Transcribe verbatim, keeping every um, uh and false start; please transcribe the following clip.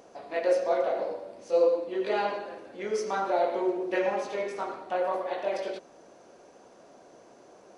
Metasploitable. So you can use Mantra to demonstrate some type of attacks to